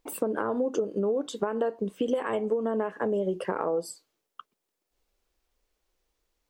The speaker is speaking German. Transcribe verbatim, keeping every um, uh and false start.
Von Armut und Not wanderten viele Einwohner nach Amerika aus.